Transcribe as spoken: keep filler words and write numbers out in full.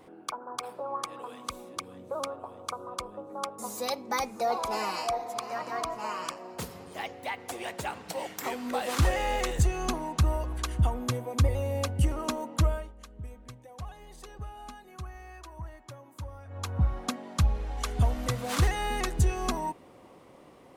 Zed by dot net. I'll never let you go. I'll never make you cry. Baby, the one she born anyway, but we come for. I'll never let you.